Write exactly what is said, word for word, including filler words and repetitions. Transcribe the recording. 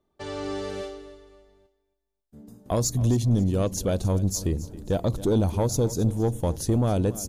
Ausgeglichen im Jahr zweitausendzehn. Der aktuelle Haushaltsentwurf war zehnmal letztes